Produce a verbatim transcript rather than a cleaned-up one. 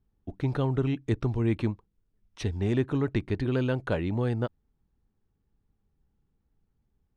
booking കൗണ്ടറിൽ എത്തുമ്പോഴേക്കും ചെന്നൈയിലേക്കുള്ള ടിക്കറ്റുകളെല്ലാം കഴിയുമോ എന്ന